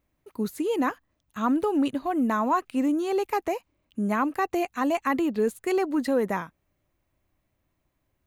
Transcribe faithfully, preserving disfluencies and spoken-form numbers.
ᱤᱧ ᱠᱩᱥᱤᱭᱮᱱᱟ ᱟᱢ ᱫᱚ ᱢᱤᱫᱦᱚᱲ ᱱᱟᱣᱟ ᱠᱤᱨᱤᱧᱤᱭᱟᱹ ᱞᱮᱠᱟᱛᱮ ᱾ ᱧᱟᱢ ᱠᱟᱛᱮ ᱟᱞᱮ ᱟᱹᱰᱤ ᱨᱟᱹᱥᱠᱟᱹ ᱞᱮ ᱵᱩᱡᱷᱟᱹᱣ ᱮᱫᱟ ᱾